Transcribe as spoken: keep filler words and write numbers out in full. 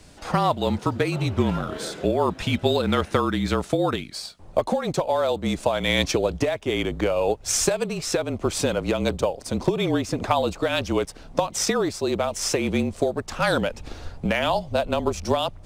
problem for baby boomers or people in their thirties or forties. According to R L B Financial, a decade ago, seventy-seven percent of young adults, including recent college graduates, thought seriously about saving for retirement. Now, that number's dropped